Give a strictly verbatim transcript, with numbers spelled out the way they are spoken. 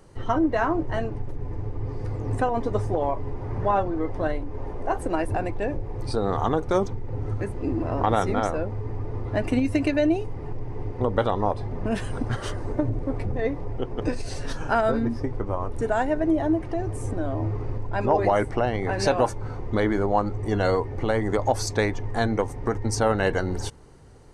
hung down and fell onto the floor while we were playing. That's a nice anecdote. Is it an anecdote? It's, well, I don't know. So. And can you think of any? No, better not. Okay. um, Let me think about. Did I have any anecdotes? No. I'm not always, while playing, I except know. of maybe the one, you know, playing the offstage end of Britain Serenade and